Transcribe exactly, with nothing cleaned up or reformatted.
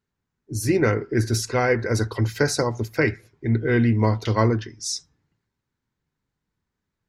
Zeno is described as a confessor of the faith in early martyrologies.